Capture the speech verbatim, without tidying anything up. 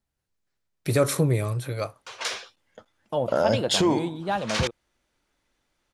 比较出名。这个哦，它那呃个等于，True，宜家里面这个